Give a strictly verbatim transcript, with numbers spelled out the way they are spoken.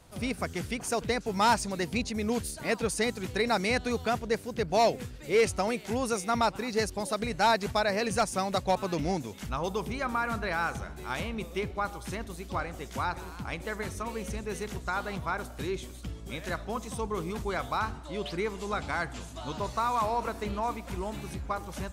FIFA, que fixa o tempo máximo de vinte minutos entre o centro de treinamento e o campo de futebol, estão inclusas na matriz de responsabilidade para a realização da Copa do Mundo. Na rodovia Mário Andreasa, a M T quatrocentos e quarenta e quatro, a intervenção vem sendo executada em vários trechos, entre a ponte sobre o rio Cuiabá e o trevo do Lagarto. No total, a obra tem nove quilômetros e quatrocentos